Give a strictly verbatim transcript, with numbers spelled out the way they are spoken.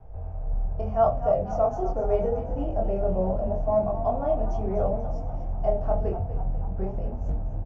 It helped that resources were readily available in the form of online materials and public briefings.